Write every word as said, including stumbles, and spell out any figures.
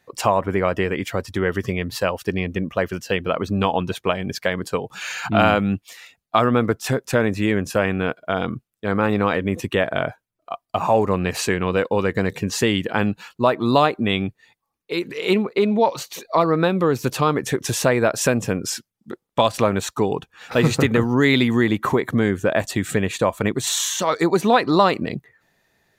tarred with the idea that he tried to do everything himself, didn't he, and didn't play for the team, but that was not on display in this game at all. Mm. Um, I remember t- turning to you and saying that um, you know, Man United need to get a, a hold on this soon, or they're, or they're going to concede. And like lightning, it, in in what I remember as the time it took to say that sentence, Barcelona scored. They just did a really, really quick move that Eto'o finished off, and it was so it was like lightning.